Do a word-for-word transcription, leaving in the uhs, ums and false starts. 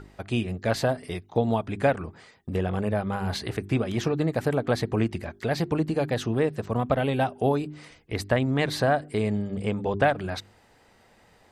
aquí en casa eh, cómo aplicarlo de la manera más efectiva. Y eso lo tiene que hacer la clase política. Clase política que a su vez, de forma paralela, hoy está inmersa en, en votar las